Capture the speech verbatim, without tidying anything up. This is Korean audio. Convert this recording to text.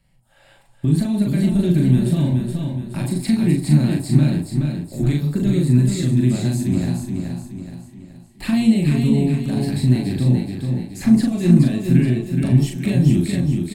문사무사까지 폰을 들으면서 아직 책을 읽지는 않았지만 고개가 끄덕여지는 지점들이 많았습니다. 타인에게도 나 자신에게도 상처가 되는 말들을 너무 쉽게 하는 요즘.